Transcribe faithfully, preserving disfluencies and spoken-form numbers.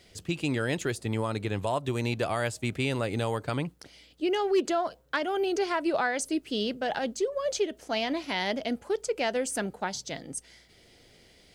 It's piquing your interest and you want to get involved. Do we need to R S V P and let you know we're coming? You know, we don't. I don't need to have you R S V P, but I do want you to plan ahead and put together some questions.